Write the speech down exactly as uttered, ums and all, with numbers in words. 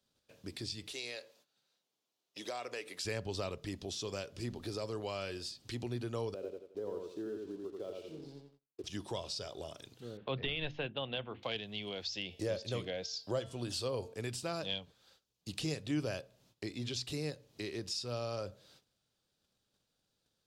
because you can't, you got to make examples out of people so that people, because otherwise people need to know that there are serious repercussions if you cross that line. Right. Oh, Dana said they'll never fight in the U F C. Yeah, those two no, guys. Rightfully so. And it's not, yeah. you can't do that. You just can't. It's, uh,